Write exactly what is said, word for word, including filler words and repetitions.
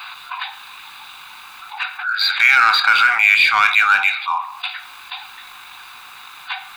Сбер, расскажи мне еще один анекдот.